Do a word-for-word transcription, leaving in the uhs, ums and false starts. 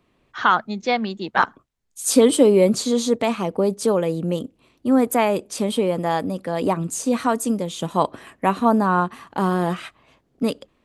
好，你揭谜底吧。潜水员其实是被海龟救了一命，因为在潜水员的那个氧气耗尽的时候，然后呢，呃，